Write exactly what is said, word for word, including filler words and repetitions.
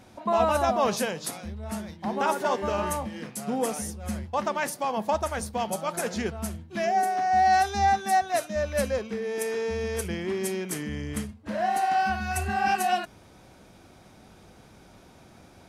Palma da mão, gente. Tá faltando. Duas. Falta mais palma, falta mais palma. Eu acredito. Lê, lê, lê, lê, lê, lê, lê, lê, lê, lê.